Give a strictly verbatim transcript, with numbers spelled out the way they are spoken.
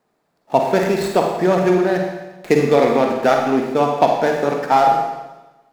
Hoffech chi stopio rhywle cyn gorfod dadlwytho popeth o'r car?